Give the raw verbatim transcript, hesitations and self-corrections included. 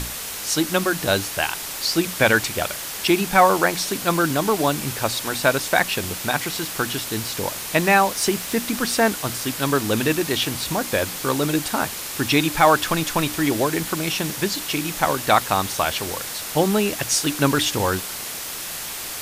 Sleep Number does that. Sleep better together. J D Power ranks Sleep Number number one in customer satisfaction with mattresses purchased in-store. And now, save fifty percent on Sleep Number Limited Edition Smart Bed for a limited time. For J D Power twenty twenty-three award information, visit j d power dot com slash awards. Only at Sleep Number stores.